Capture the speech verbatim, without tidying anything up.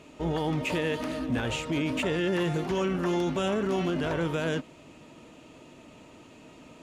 که نشمی که گل رو برم در ود